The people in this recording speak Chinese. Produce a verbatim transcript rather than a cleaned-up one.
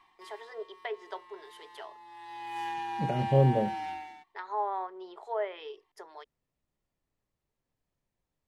就是你一辈子都不能睡觉。然后呢？然后你会怎么？